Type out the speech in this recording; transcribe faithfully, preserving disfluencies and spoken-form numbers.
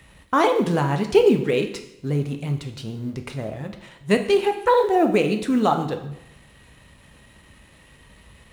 "I am glad, at any rate," Lady Enterdean declared, "that they have found their way to London."